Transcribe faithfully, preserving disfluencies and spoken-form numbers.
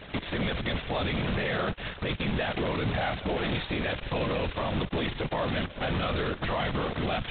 significant flooding there, making that road impassable. And you see that photo from the police department. Another driver left